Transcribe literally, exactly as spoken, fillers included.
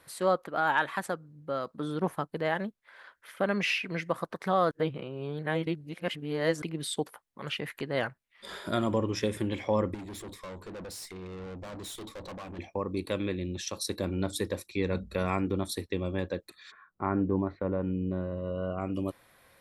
بس هو بتبقى على حسب بظروفها كده يعني. فانا مش مش بخطط لها زي يعني دي دي كاش لازم تيجي بالصدفه، انا شايف كده يعني. انا برضو شايف ان الحوار بيجي صدفة وكده، بس بعد الصدفة طبعا الحوار بيكمل ان الشخص كان نفس تفكيرك، عنده نفس اهتماماتك، عنده مثلا عنده